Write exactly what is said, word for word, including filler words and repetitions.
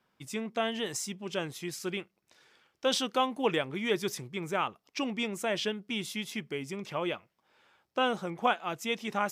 已经担任西部战区司令，但是刚过两个月就请病假了，重病在身，必须去北京调养。但很快啊，接替他